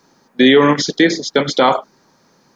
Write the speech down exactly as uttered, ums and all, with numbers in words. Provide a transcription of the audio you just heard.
The University system staff